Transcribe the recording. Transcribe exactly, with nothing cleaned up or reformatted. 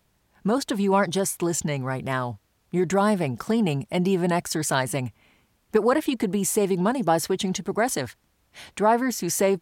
Most of you aren't just listening right now. You're driving, cleaning, and even exercising. But what if you could be saving money by switching to Progressive? Drivers who save